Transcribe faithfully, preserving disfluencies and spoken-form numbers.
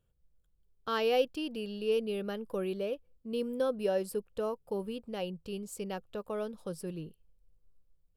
I I T দিল্লীয়ে নিৰ্মাণ কৰিলে নিম্ন ব্যয়যুক্ত ক'ভিড নাইণ্টিন চিনাক্তকৰণ সঁজুলি